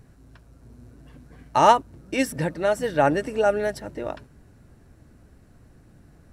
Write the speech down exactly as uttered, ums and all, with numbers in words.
आप इस घटना से राजनीतिक लाभ लेना चाहते हो? आप